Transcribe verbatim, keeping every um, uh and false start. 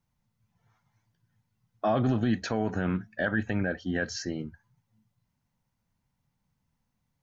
Ogilvy told him everything that he had seen.